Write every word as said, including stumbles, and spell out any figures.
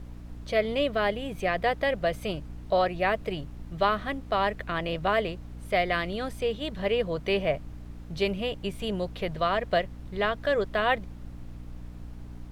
चलने वाली ज्यादातर बसें, और यात्री, वाहन पार्क आने वाले, सैलानियों से ही भरे होते हैं, जिन्हें इसी मुख्य द्वार पर लाकर उतार